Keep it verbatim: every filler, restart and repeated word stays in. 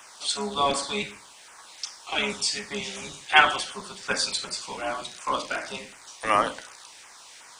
So last week I need to be out of hospital for less than twenty-four hours before I was back in. Right.